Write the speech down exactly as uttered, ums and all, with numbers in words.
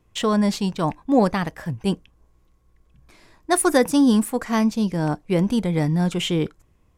说那是一种莫大的肯定。那负责经营副刊这个园地的人呢，就是